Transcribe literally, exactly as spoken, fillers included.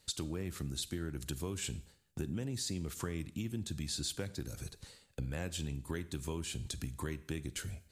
away from the spirit of devotion that many seem afraid even to be suspected of it, imagining great devotion to be great bigotry.